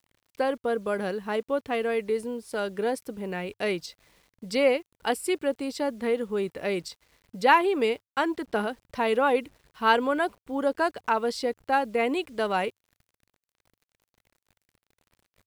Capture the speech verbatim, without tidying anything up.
स्तर पर बढ़ल हाइपोथायरॉयडिज्मसँ ग्रस्त भेनाइ अछि जे अस्सी प्रतिशत धरि होइत अछि जाहिमे अन्ततः थाइरॉइड हार्मोनक पूरकक आवश्यकता दैनिक दवाइ